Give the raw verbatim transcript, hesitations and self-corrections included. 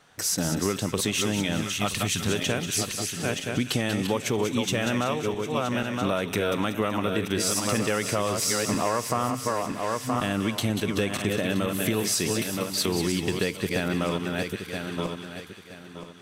and real-time positioning and artificial intelligence. We can watch over each animal, like uh, my grandmother did with ten dairy cows on our farm, and we can detect if the animal feels sick. So we detect if the animal